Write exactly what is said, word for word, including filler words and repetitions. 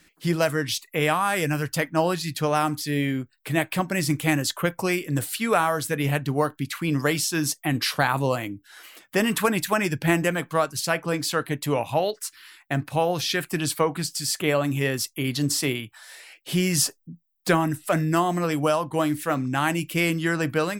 He leveraged A I and other technology to allow him to connect companies and candidates quickly in the few hours that he had to work between races and traveling. Then in twenty twenty, the pandemic brought the cycling circuit to a halt, and Paul shifted his focus to scaling his agency. He's done phenomenally well, going from ninety K in yearly billing